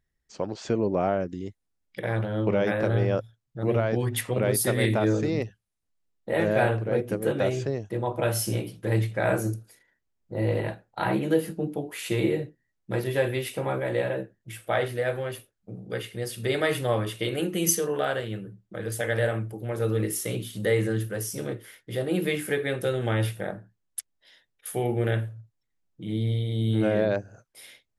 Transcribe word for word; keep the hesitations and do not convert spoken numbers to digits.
Só no celular ali. Por Caramba, aí também, cara, a- eu por não aí, curto por como aí você também tá viveu, né? assim? É, É, cara, por por aí aqui também tá também assim? tem uma pracinha aqui perto de casa. É, ainda fica um pouco cheia, mas eu já vejo que é uma galera, os pais levam as, as crianças bem mais novas, que aí nem tem celular ainda. Mas essa galera um pouco mais adolescente, de dez anos pra cima, eu já nem vejo frequentando mais, cara. Fogo, né? E É,